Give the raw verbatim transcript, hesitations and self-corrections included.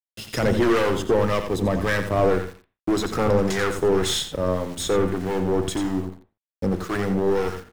kind of heroes growing up was my grandfather, who was a colonel in the Air Force, um, served in World War Two and the Korean War,